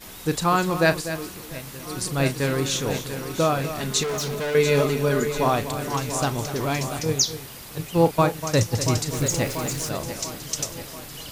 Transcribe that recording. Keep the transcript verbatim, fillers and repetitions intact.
The time of absolute dependence was made very short, though, and children very early were required to find some of their own food, and taught by necessity to protect themselves.